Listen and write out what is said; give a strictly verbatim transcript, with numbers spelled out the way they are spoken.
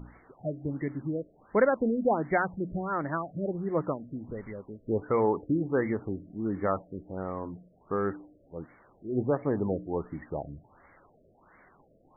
has been good to hear. What about the new guy, Josh McCown? How, how did he look on Tuesday, B O B? Yeah, so Tuesday, I guess, was really Josh McCown first. Like, it was definitely the most work he's gotten.